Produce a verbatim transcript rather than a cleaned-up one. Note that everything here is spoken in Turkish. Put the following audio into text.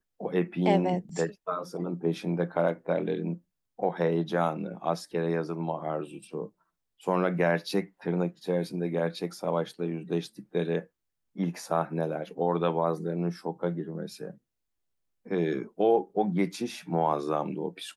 O epiğin Evet. destansının peşinde karakterlerin o heyecanı, askere yazılma arzusu, sonra gerçek tırnak içerisinde gerçek savaşla yüzleştikleri ilk sahneler, orada bazılarının şoka girmesi. Ee, o, o geçiş muazzamdı, o